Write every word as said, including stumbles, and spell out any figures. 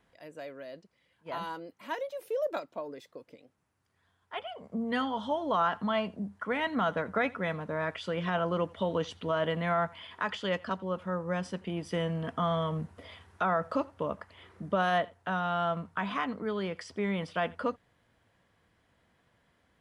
as I read. Yes. Um, how did you feel about Polish cooking? I didn't know a whole lot. My grandmother, great-grandmother actually had a little Polish blood, and there are actually a couple of her recipes in um, our cookbook, but um, I hadn't really experienced it. I'd cooked